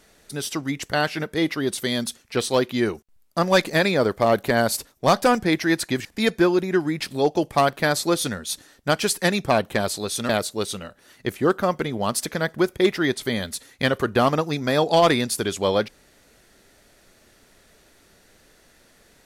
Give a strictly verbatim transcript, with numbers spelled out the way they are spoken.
to reach passionate Patriots fans just like you. Unlike any other podcast, Locked On Patriots gives you the ability to reach local podcast listeners, not just any podcast listener. listener. If your company wants to connect with Patriots fans and a predominantly male audience that is well educated,